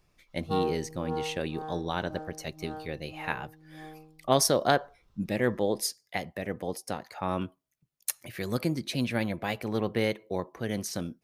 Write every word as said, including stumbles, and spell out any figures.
and he is going to show you a lot of the protective gear they have. Also up, Better Bolts at better bolts dot com. If you're looking to change around your bike a little bit or put in some